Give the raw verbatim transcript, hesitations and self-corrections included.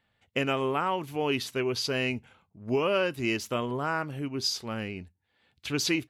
In a loud voice they were saying, "Worthy is the Lamb who was slain to receive